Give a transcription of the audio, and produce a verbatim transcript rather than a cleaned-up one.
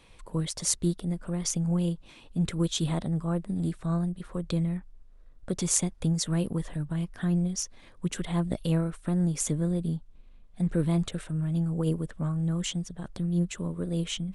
of course, to speak in the caressing way into which he had unguardedly fallen before dinner, but to set things right with her by a kindness which would have the air of friendly civility, and prevent her from running away with wrong notions about their mutual relation.